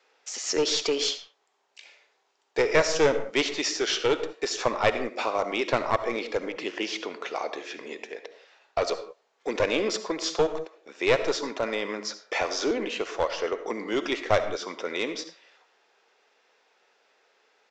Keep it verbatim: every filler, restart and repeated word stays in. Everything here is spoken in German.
Das ist wichtig. Der erste wichtigste Schritt ist von einigen Parametern abhängig, damit die Richtung klar definiert wird. Also Unternehmenskonstrukt, Wert des Unternehmens, persönliche Vorstellungen und Möglichkeiten des Unternehmens